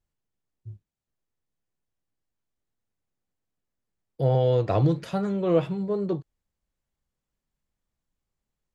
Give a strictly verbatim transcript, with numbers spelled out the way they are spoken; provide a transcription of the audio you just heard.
어, 나무 타는 걸 한 번도